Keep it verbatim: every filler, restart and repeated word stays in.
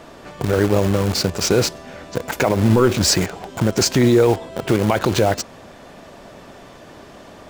a very well-known synthesist. I've got an emergency. I'm at the studio doing a Michael Jackson.